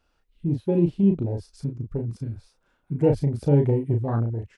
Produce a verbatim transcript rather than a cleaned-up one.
"He is very heedless," said the princess, addressing Sergei Ivanovitch.